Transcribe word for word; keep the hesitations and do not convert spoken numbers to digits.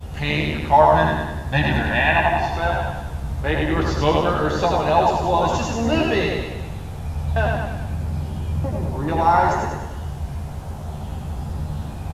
paint or carpet, maybe their animals fell, maybe you were a smoker or someone else was, just living. Realized